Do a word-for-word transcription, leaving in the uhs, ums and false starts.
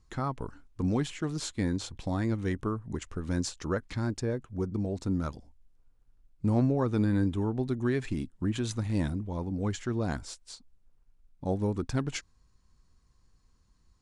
Copper, the moisture of the skin supplying a vapor which prevents direct contact with the molten metal. No more than an endurable degree of heat reaches the hand while the moisture lasts. Although the temperature